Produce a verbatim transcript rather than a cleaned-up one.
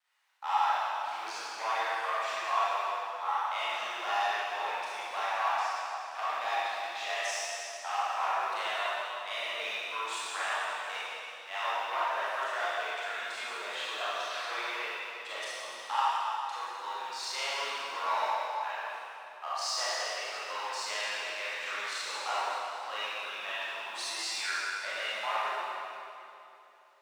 Uh, he was acquired from Chicago. Uh, Andrew Ladd going to the Blackhawks, coming back to the Jets. Uh, Marco Dano and a first-round pick. Now, what did that first-round pick turn into? Eventually, that was traded. Jets moved up, took Logan Stanley. We were all kind of upset that they took Logan Stanley, but again, the jury's still out. Playing for the Vancouver Moose this year. And then Marco